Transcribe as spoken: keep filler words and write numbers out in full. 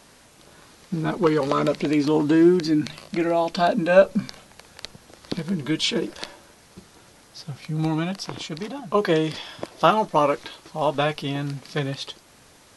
And that way you'll line up to these little dudes and get it all tightened up. Have it in good shape. So a few more minutes and it should be done. Okay, final product, all back in, finished.